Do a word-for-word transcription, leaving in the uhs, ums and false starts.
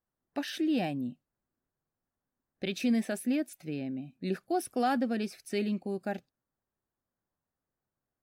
Пошли они. Причины со следствиями легко складывались в целенькую картину.